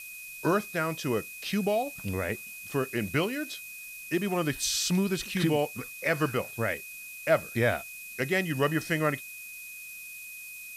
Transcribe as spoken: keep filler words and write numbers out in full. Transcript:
Earth down to a cue ball. Right. For in billiards, it'd be one of the smoothest cue, cue ball ever built. Right. Ever. Yeah. Again, you'd rub your finger on it.